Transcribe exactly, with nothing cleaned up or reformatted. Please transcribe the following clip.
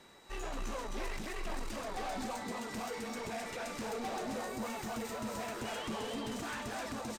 Don't wanna party in the West, gotta go. Don't wanna party in the West, gotta go.